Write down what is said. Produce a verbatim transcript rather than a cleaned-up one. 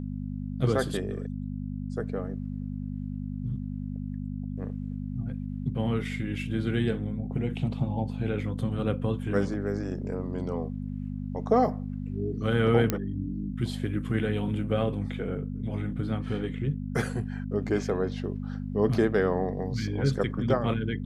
Ah C'est bah, ça c'est qui sûr, est, ouais. c'est ça qui est horrible. Mmh. Mmh. Ouais. Bon, je suis je suis désolé, il y a mon mon coloc qui est en train de rentrer, là, je l'entends ouvrir la porte, puis Vas-y, vas-y. Non, mais non. Encore? ouais, ouais, Bon, ouais, bah, bah, il en plus, il fait du bruit, là, il rentre du bar, donc euh, bon, je vais me poser un peu avec lui. ok, ça va être chaud. Ok, Ouais. ben on, on, s- Mais on ouais, se c'était capte plus cool de tard, hein. parler avec